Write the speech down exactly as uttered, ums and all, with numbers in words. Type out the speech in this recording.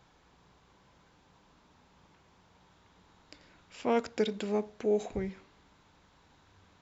фактор два похуй